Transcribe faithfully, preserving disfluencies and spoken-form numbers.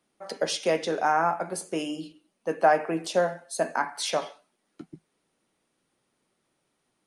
ar scéidúil A agus B de dteagmhúirtear san act seo.